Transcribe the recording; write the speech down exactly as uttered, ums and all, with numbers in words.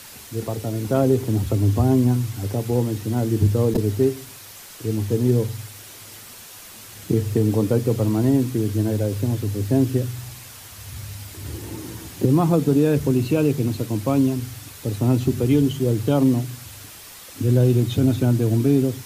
departamentales que nos acompañan. Acá puedo mencionar al diputado L P T, que hemos tenido este, un contacto permanente y a quien agradecemos su presencia. Demás autoridades policiales que nos acompañan, personal superior y subalterno de la Dirección Nacional de Bomberos,